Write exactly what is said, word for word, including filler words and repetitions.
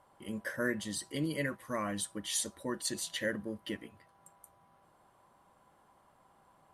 It encourages any enterprise which supports its charitable giving.